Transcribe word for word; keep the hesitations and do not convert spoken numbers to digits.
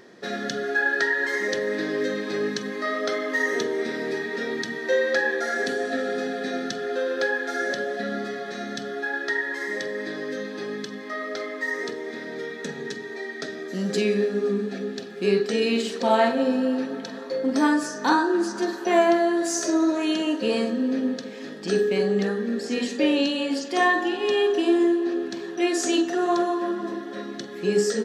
Du für dich frei und hast Angst, festzulegen. Die Vernunft, sie spricht dagegen. Risiko für